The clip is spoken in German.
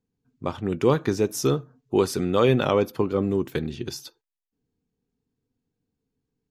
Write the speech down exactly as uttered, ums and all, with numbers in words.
Mach nur dort Gesetze, wo es im neuen Arbeitsprogramm notwendig ist.